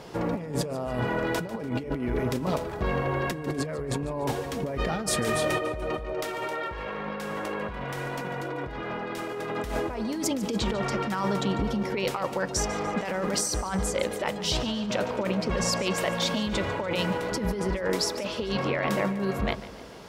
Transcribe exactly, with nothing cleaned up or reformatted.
is uh, nobody gave you a map because there is no right answers. By using digital technology, we can create artworks that are responsive, that change according to the space, that change according to visitors' behavior and their movement.